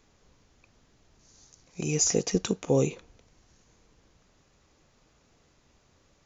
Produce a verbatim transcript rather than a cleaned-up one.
если ты тупой